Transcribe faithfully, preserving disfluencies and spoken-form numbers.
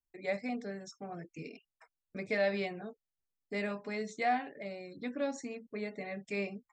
de viaje, entonces es como de que me queda bien, ¿no? Pero pues ya, eh, yo creo sí voy a tener que